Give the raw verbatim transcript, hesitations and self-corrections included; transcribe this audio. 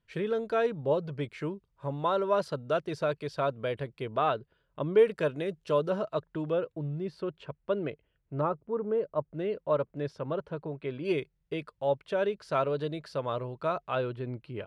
श्रीलंकाई बौद्ध भिक्षु हम्मालवा सद्दातिसा के साथ बैठक के बाद, अम्बेडकर ने चौदह अक्टूबर उन्नीस सौ छप्पन में नागपुर में अपने और अपने समर्थकों के लिए एक औपचारिक सार्वजनिक समारोह का आयोजन किया।